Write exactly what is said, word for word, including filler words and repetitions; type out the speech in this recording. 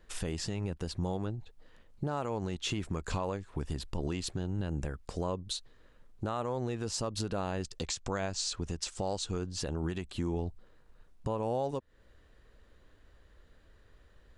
facing at this moment not only Chief McCulloch with his policemen and their clubs, not only the subsidized Express with its falsehoods and ridicule, but all the